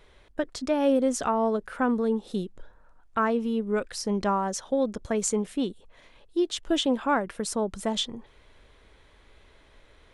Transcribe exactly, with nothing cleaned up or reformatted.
But today it is all a crumbling heap. Ivy, rooks, and daws hold the place in fee, each pushing hard for sole possession.